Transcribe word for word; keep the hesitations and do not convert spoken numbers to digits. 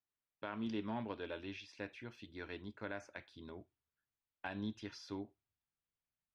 Parmi les membres de la législature figuraient Nicolas Aquino, Annie Tirso,